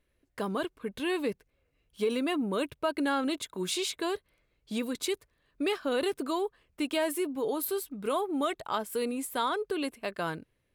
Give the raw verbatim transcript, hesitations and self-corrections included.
کمر پھٕٹرٲوتھ ییٚلہ مےٚ مٔٹ پکناونٕچ کوٗشش کٔر یہ وٕچھتھ مےٚ حٲرت گوٚو تکیاز بہٕ اوسس برٛونٛہہ مٔٹ آسٲنی سان تُلتھ ہٮ۪کان۔